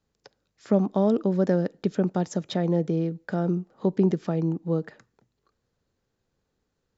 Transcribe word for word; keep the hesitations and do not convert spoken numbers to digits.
from all over the different parts of China they come hoping to find work.